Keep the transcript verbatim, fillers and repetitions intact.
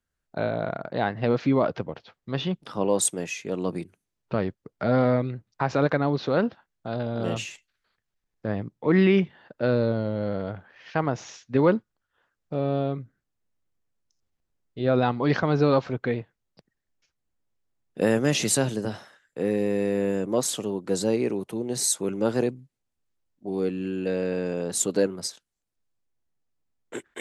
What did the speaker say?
آه يعني هيبقى في وقت برضه. ماشي. خلاص ماشي، يلا بينا. طيب آم هسألك انا اول سؤال. آه ماشي. تمام، قول لي آه خمس دول. آه يلا يا عم، قول لي خمس دول افريقية. آه ماشي، سهل ده. آه مصر والجزائر وتونس والمغرب والسودان مثلا.